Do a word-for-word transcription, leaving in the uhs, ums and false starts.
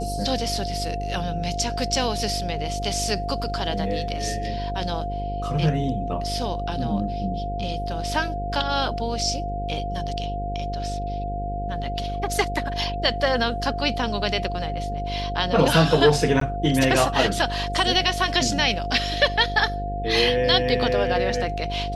そうです、そうです。あの、めちゃくちゃおすすめです。で、すっごく体にいいです。えあの、ー、体え、にいいんだ。そう、あうんうの、んえっと、酸化防止え、なんだっけえっと、すなんだっけちょっと、ちょっとあの、かっこいい単語が出てこないですね。あの、でもよ、酸化防止的な意味合いそうそう、があるんそう、ですね。体が酸化しないの。なんていう言葉がありましたっえけ